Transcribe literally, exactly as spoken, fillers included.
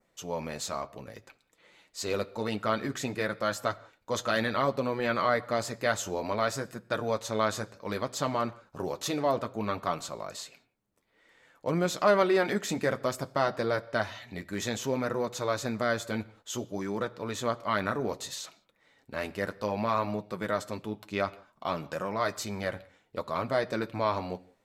Suomeen saapuneita. Se ei ole kovinkaan yksinkertaista, koska ennen autonomian aikaa sekä suomalaiset että ruotsalaiset olivat saman Ruotsin valtakunnan kansalaisia. On myös aivan liian yksinkertaista päätellä, että nykyisen suomen ruotsalaisen väestön sukujuuret olisivat aina Ruotsissa. Näin kertoo Maahanmuuttoviraston tutkija Antero Leitzinger, joka on väitellyt maahanmuuttoviraston